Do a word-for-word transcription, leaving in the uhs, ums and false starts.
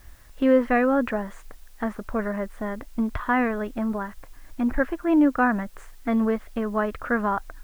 He was very well dressed, as the porter had said, entirely in black, in perfectly new garments, and with a white cravat.